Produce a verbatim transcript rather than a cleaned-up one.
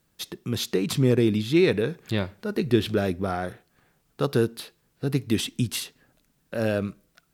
st- me steeds meer realiseerde... Ja. dat ik dus blijkbaar... dat, het, dat ik dus iets um,